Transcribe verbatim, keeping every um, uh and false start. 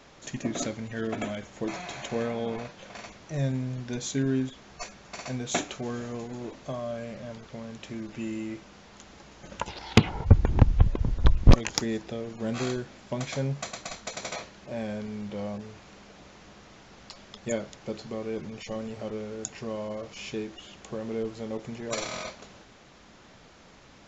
T twenty-seven here with my fourth tutorial in this series. In this tutorial I am going to be going to create the render function, and um, yeah, that's about it, and showing you how to draw shapes, primitives, and OpenGL.